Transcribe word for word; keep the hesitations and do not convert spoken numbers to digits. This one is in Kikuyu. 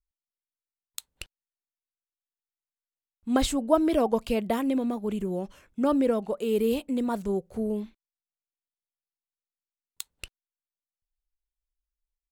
Macungwa mĩrongo kenda nĩmo magũrirwo, no mĩrongo ĩrĩ nĩ mathũku.